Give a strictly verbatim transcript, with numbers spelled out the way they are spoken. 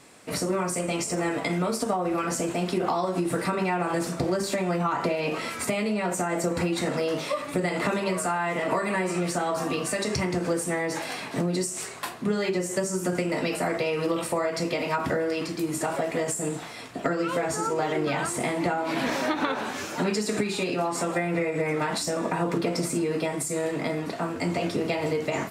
So we want to say thanks to them, and most of all, we want to say thank you to all of you for coming out on this blisteringly hot day, standing outside so patiently, for then coming inside and organizing yourselves and being such attentive listeners. And we just really just, this is the thing that makes our day. We look forward to getting up early to do stuff like this, and early for us is eleven, yes. And, um, and we just appreciate you all so very, very, very much. So I hope we get to see you again soon, and, um, and thank you again in advance.